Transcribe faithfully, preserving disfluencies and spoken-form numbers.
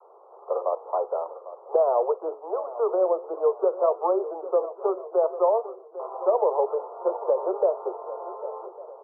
Now, with this new surveillance video, just how brazen some church thefts are, some are hoping to send a message.